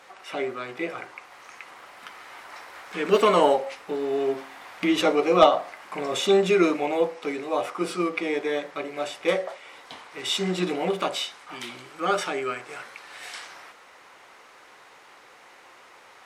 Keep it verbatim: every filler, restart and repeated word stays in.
幸いである。元のギリシャ語ではこの信じる者というのは複数形でありまして、信じる者たちは幸いである。